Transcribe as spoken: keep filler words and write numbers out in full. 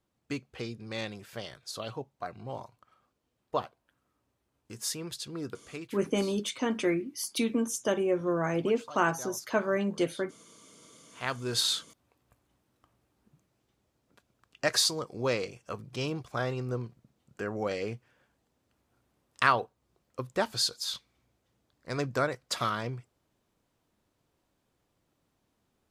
big Peyton Manning fan, so I hope I'm wrong. But it seems to me the Patriots... Within each country, students study a variety of classes covering different... have this excellent way of game planning them their way out of deficits. And they've done it time